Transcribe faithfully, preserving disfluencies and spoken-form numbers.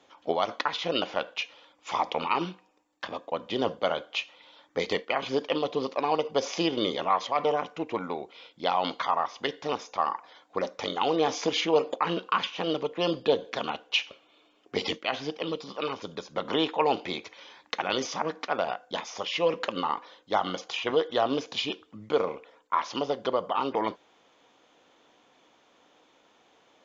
ወርቅ አሸነፈች። ፋጡማም ከበቆጂ ነበረች። በኢትዮጵያ ሺህ ዘጠኝ መቶ ዘጠና ሁለት በሲድኒ ራሷ ደራርቱ ቱሉ ያውም ካራስ ቤት ተነስታ ሁለተኛውን የአስር ሺህ ወርቋን አሸነፈች ወይም ደገመች። በኢትዮጵያ ሺህ ዘጠኝ መቶ ዘጠና ስድስት በግሪክ ኦሎምፒክ ቀነኒሳ በቀለ የአስር ሺህ ወርቅና የአምስት ሺህ ብር አስመዘገበ። በአንድ ኦሎምፒክ